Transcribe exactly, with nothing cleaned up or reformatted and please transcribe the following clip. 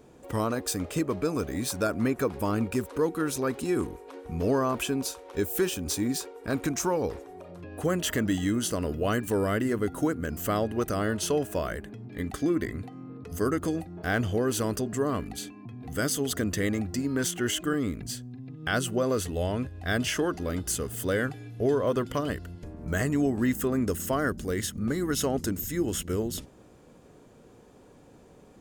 Products and capabilities that make up Vine give brokers like you more options, efficiencies, and control. Quench can be used on a wide variety of equipment fouled with iron sulfide, including vertical and horizontal drums, vessels containing demister screens, as well as long and short lengths of flare or other pipe. Manual refilling the fireplace may result in fuel spills